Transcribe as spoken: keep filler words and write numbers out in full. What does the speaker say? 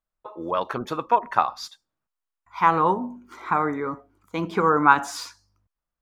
welcome to the podcast. Hello, how are you? Thank you very much.